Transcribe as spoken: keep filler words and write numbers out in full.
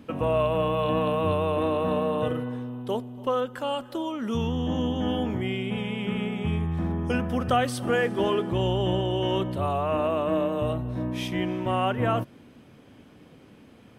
Tot păcatul lumii îl purtai spre Golgota și în Maria